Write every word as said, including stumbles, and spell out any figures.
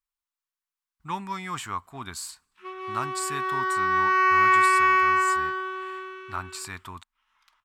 論文用紙はこうです。難治性疼痛のななじゅっさい男性。難治性疼痛